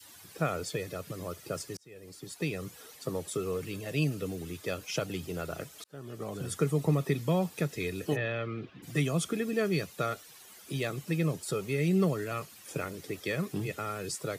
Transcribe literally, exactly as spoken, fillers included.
här så är det att man har ett klassificeringssystem som också då ringar in de olika schabligorna där. Stämmer bra det. Så ska du få komma tillbaka till. Mm. Det jag skulle vilja veta egentligen också, vi är i norra Frankrike, mm. vi är strax